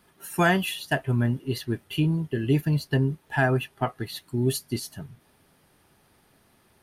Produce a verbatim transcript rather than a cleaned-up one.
French Settlement is within the Livingston Parish Public Schools system.